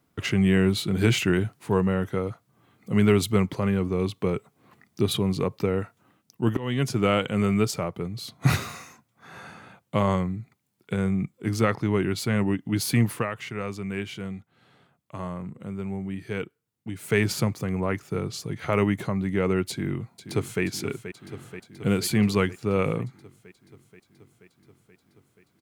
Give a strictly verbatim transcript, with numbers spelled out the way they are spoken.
election years in history for America. I mean, there's been plenty of those, but this one's up there. We're going into that, and then this happens. um, and exactly what you're saying, we we seem fractured as a nation, um, and then when we hit, we face something like this. Like, how do we come together to to, to face to, it? To, to, to, and it seems like the